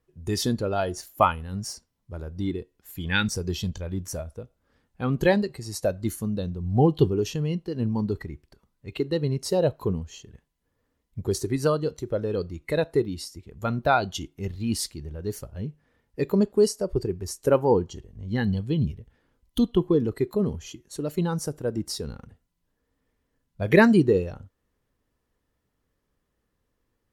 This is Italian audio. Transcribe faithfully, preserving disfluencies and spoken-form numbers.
Decentralized finance, vale a dire finanza decentralizzata, è un trend che si sta diffondendo molto velocemente nel mondo cripto e che devi iniziare a conoscere. In questo episodio ti parlerò di caratteristiche, vantaggi e rischi della DeFi e come questa potrebbe stravolgere negli anni a venire tutto quello che conosci sulla finanza tradizionale. La grande idea